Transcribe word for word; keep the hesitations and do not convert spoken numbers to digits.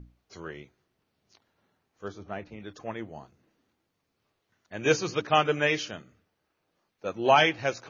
three, verses nineteen to twenty-one. And this is the condemnation, that light has